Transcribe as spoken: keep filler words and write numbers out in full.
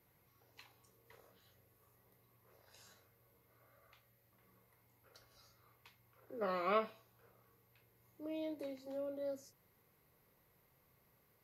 Nah. Man, there's no this.